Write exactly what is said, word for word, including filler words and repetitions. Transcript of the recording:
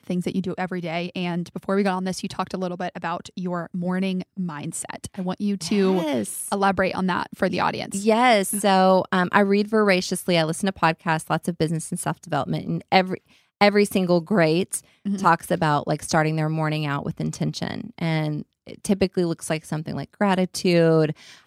things that you do every day. And before we got on this, you talked a little bit about your morning mindset. I want you to yes. elaborate on that for the audience. Yes. So um, I read voraciously. I listen to podcasts, lots of business and self-development, and every every single great mm-hmm. talks about like starting their morning out with intention. And it typically looks like something like gratitude,